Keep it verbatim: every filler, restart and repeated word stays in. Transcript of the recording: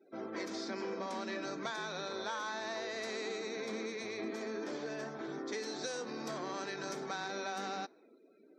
It's the morning of my life. 'Tis the morning of my life.